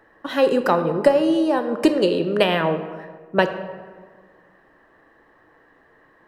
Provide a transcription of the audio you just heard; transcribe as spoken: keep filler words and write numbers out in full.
hay yêu cầu những cái um, kinh nghiệm nào mà